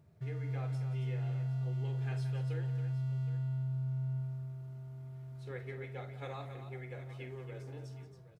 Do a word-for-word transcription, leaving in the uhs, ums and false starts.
Here we got the uh, low-pass filter. So right here we got cutoff, and here we got Q or resonance.